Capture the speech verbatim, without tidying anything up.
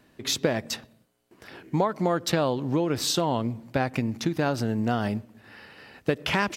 expect. Mark Martel wrote a song back in two thousand nine that captured